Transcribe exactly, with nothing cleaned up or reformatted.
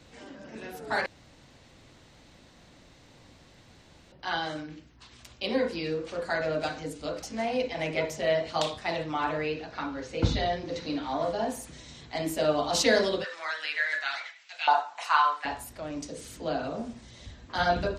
It's part of um, interview Ricardo about his book tonight, and I get to help kind of moderate a conversation between all of us. And so I'll share a little bit more later about, about how that's going to flow. Um, but